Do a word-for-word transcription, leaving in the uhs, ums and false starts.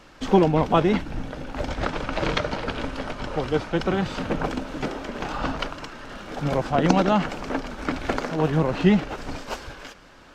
Σκολο μονοπάτι. Πολλές πέτρες. Νεροφαΐματα από την βροχή.